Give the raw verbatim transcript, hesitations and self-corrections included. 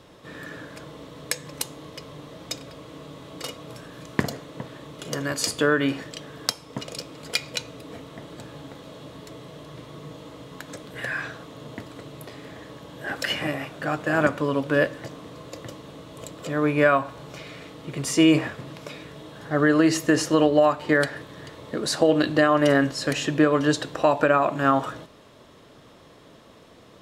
And that's sturdy. Okay, got that up a little bit. There we go. You can see I released this little lock here. It was holding it down in, so I should be able to just to pop it out now.